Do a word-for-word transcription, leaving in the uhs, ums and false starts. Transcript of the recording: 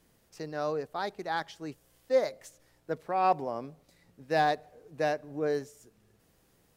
to know if I could actually fix the problem that, that was